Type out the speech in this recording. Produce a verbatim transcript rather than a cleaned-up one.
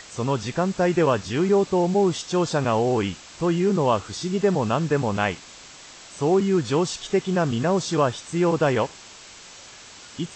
その時間帯では重要と思う視聴者が多い、というのは不思議でも何でもない。そういう常識的な見直しは必要だよ。